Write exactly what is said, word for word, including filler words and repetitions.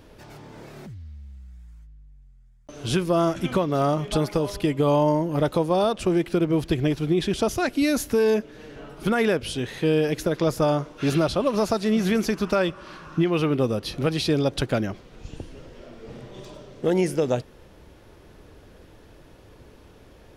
Żywa ikona częstochowskiego Rakowa, człowiek, który był w tych najtrudniejszych czasach i jest w najlepszych. Ekstraklasa jest nasza. No w zasadzie nic więcej tutaj nie możemy dodać. dwadzieścia jeden lat czekania. No nic dodać.